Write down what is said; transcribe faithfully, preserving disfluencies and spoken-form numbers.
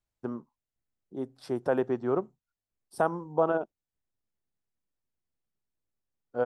şey talep ediyorum. Sen bana